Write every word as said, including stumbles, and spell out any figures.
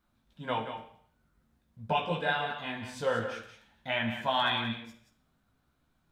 you know, buckle down and search and find